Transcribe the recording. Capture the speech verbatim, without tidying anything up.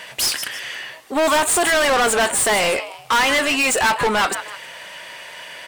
Well, that's literally what I was about to say. I never use Apple Maps.